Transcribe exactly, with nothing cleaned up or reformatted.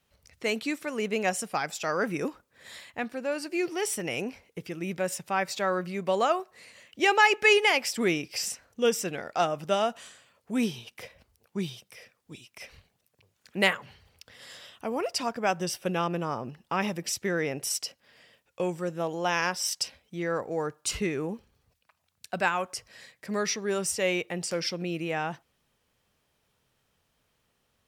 Thank you for leaving us a five-star review. And for those of you listening, if you leave us a five-star review below, you might be next week's listener of the week, week, week. Now, I want to talk about this phenomenon I have experienced over the last year or two about commercial real estate and social media.